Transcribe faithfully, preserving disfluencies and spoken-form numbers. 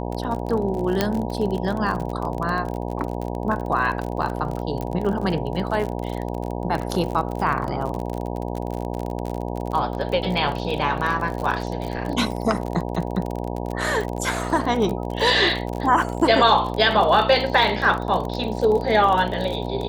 ชอบดูเรื่องชีวิตเรื่องราวของเขามากมากกว่ากว่าฟังเพลงไม่รู้ทำไมเดี๋ยวนี้ไม่ค่อยแบบเคป๊อปจ๋าแล้วอ๋อจะเป็นแนวเคดราม่ามากกว่าใช่ไหมคะใช่อย่าบอกอย่าบอกว่าเป็นแฟนคลับของคิมซูฮยอนอะไรอย่างงี้